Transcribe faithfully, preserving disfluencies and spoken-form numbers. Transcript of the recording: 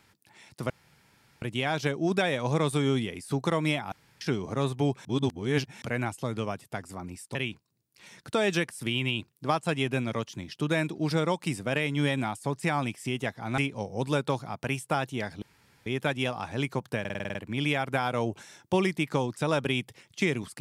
Tvrdia, že údaje ohrozujú jej súkromie a zvyšujú hrozbu, budú bojež prenasledovať tzv. Story. Kto je Jack Sweeney? dvadsaťjedenročný študent už roky zverejňuje na sociálnych sieťach analýzy o odletoch a pristátiach lietadiel a helikoptér miliardárov, politikov, celebrít či ruských